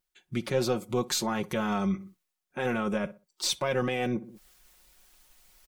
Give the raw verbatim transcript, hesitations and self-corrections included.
because of books like, um, I don't know, that Spider-Man